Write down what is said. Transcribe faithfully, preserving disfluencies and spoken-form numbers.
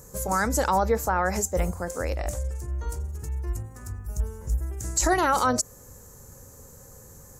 forms and all of your flour has been incorporated. Turn out on